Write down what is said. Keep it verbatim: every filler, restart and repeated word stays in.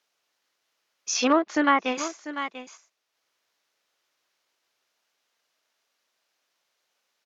下妻です。